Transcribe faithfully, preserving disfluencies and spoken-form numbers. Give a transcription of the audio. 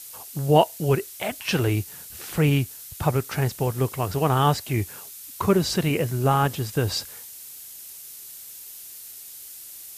what would actually free public transport look like. So I want to ask you, could a city as large as this